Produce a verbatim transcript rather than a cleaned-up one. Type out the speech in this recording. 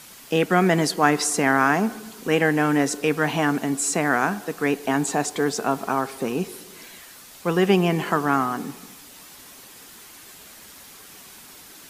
Abram and his wife Sarai, later known as Abraham and Sarah, the great ancestors of our faith, were living in Haran.